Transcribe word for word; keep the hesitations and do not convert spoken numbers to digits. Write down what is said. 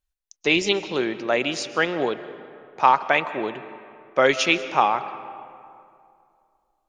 These include Ladies Spring Wood, Parkbank Wood, Beauchief Park,